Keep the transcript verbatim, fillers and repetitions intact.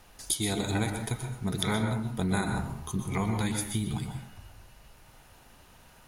Kiel rekta malgranda banano kun rondaj finoj.